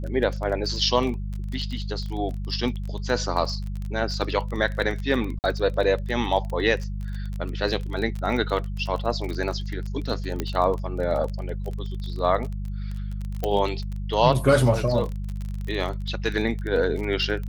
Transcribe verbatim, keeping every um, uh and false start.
mir der Fall, dann ist es schon wichtig, dass du bestimmte Prozesse hast. Ne, das habe ich auch gemerkt bei den Firmen, also bei der Firmenaufbau jetzt. Ich weiß nicht, ob du mein LinkedIn angeschaut hast und gesehen hast, wie viele Unterfirmen ich habe von der von der Gruppe sozusagen. Und dort... Ich gleich mal schauen. Also, ja, ich habe dir den Link äh, gestellt.